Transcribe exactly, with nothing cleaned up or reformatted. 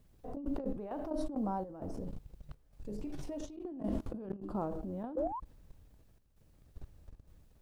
Punkte wert als normalerweise. Es gibt verschiedene Höhlenkarten, ja.